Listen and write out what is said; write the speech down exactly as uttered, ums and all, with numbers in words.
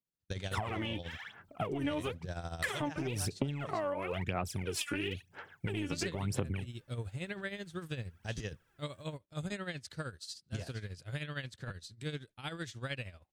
They got economy. Uh, we know that uh, companies in our oil and gas industry, many of the big ones have made... O'Hanrahan's Revenge. I did. Oh, oh, O'Hanrahan's Curse. That's yes. what it is. O'Hanrahan's Curse. Good Irish red ale.